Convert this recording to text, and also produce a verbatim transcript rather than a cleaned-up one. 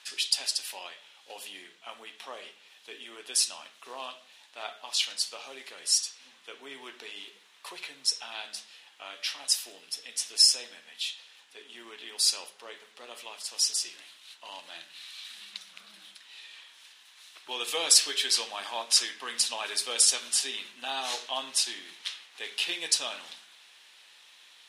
which testify of you. And we pray that you would this night grant that utterance of the Holy Ghost, that we would be quickened and uh, transformed into the same image, that you would yourself break the bread of life to us this evening. Amen. Well, the verse which is on my heart to bring tonight is verse seventeen. Now unto the King eternal,